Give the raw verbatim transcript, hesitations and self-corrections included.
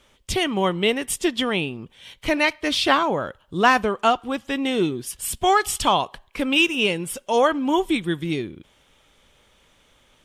ten more minutes to dream. Connect the shower, lather up with the news, sports talk, comedians, or movie reviews.